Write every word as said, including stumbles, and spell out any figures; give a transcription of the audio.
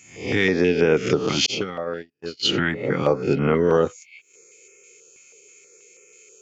located at the Peshawar district of the north.